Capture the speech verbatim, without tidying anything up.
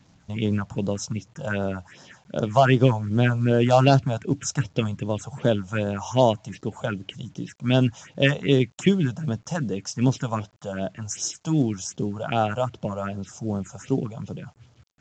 egna poddavsnitt eh, varje gång. Men eh, jag har lärt mig att uppskatta och inte vara så självhatisk och självkritisk. Men eh, kul det med TEDx. Det måste ha varit eh, en stor, stor ära att bara få en förfrågan för det.